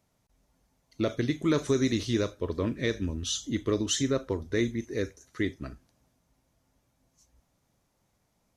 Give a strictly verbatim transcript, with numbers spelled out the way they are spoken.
La película fue dirigida por Don Edmonds y producida por David Ed Friedman.